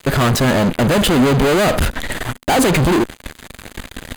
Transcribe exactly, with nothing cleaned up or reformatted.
the content, and eventually you'll blow up. That's a complete